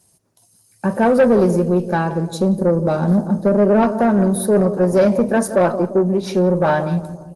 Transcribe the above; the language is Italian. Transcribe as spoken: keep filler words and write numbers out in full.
A causa dell'esiguità del centro urbano, a Torregrotta non sono presenti trasporti pubblici urbani.